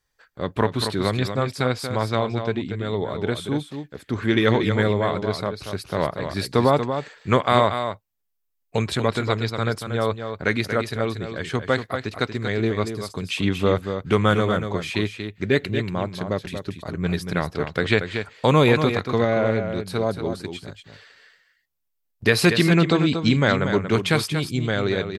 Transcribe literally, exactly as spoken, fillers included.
propustil zaměstnance, smazal mu tedy e-mailovou adresu, v tu chvíli jeho e-mailová adresa přestala existovat, no a on třeba ten zaměstnanec měl registraci na různých e-shopech a teďka ty maily vlastně skončí v doménovém koši, kde k nim má třeba přístup administrátor. Takže ono je to takové docela dvousečné. Desetiminutový e-mail nebo dočasný e-mail je